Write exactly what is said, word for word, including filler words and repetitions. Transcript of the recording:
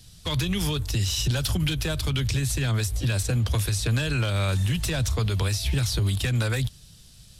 Encore des nouveautés. La troupe de théâtre de Clessé investit la scène professionnelle du théâtre de Bressuire ce week-end avec